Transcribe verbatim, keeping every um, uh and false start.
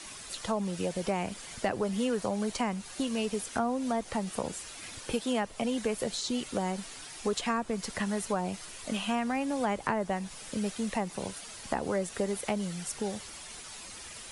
told me the other day that when he was only ten, he made his own lead pencils, picking up any bits of sheet lead which happened to come his way, and hammering the lead out of them and making pencils that were as good as any in the school.